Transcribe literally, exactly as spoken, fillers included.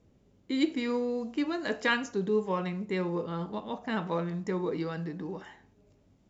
if you given a chance to do volunteer work ah what what kind of volunteer work you want to do ah